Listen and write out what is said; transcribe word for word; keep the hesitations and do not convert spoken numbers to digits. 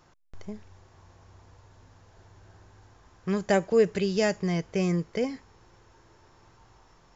Ну такое приятное тнт.